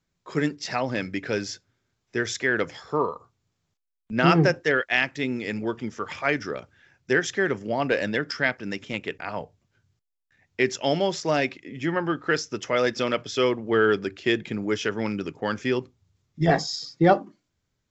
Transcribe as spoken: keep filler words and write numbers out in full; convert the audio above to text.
couldn't tell him because they're scared of her. Not mm. that they're acting and working for Hydra. They're scared of Wanda and they're trapped and they can't get out. It's almost like, do you remember, Chris, the Twilight Zone episode where the kid can wish everyone into the cornfield? Yes. Yep.